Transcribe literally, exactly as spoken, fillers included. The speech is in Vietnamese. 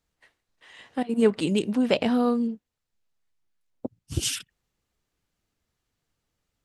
Hơi nhiều kỷ niệm vui vẻ hơn.